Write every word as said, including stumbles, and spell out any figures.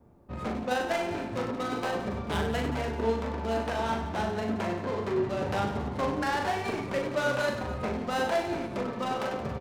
கலைஞர் ஒருவதா